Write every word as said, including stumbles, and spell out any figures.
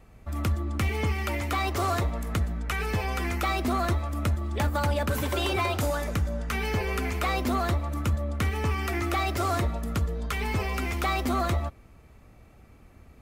Die cool, die cool. Love how your pussy feel like gold. Die cool, die cool, die cool.